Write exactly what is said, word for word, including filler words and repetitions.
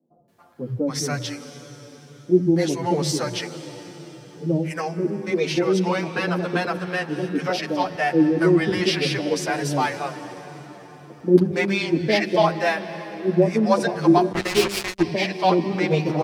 was searching. This woman was searching. You know, maybe she was going man after man after man because she thought that a relationship will satisfy her. Maybe she thought that it wasn't about relationship. She thought maybe it was